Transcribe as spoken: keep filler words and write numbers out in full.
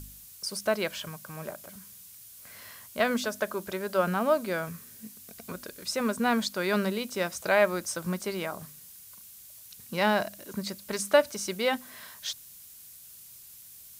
с устаревшим аккумулятором. Я вам сейчас такую приведу аналогию. Вот все мы знаем, что ионы лития встраиваются в материал. Я, значит, представьте себе,